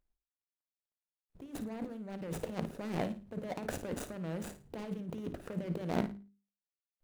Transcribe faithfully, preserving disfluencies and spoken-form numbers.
These waddling wonders can't fly, but they're expert swimmers, diving deep for their dinner.